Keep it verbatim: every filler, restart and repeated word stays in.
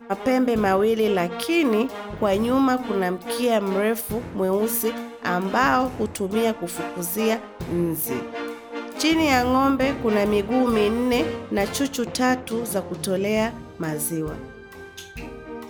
mapembe mawili, lakini kwa nyuma kuna mkia mrefu mweusi ambao hutumia kufukuzia nzi. Chini ya ng'ombe kuna miguu minne na chuchu tatu za kutolea maziwa.